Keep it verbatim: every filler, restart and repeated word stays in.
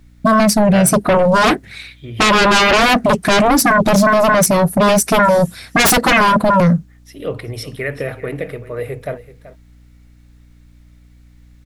sobre psicología, pero a la hora de aplicarlo son personas demasiado frías que no, no se acomodan con nada. Sí, o que ni siquiera te das cuenta que podés estar